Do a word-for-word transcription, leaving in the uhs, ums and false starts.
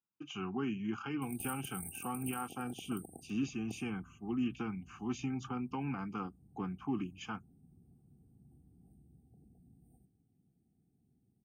遗址位于黑龙江省双鸭山市集贤县福利镇福兴村东南的滚兔岭上。